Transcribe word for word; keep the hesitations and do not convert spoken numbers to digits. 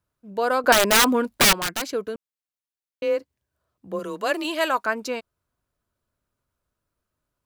बरो गायना म्हूण तोमाटां शेंवटून बरोबर न्ही हें लोकांचें.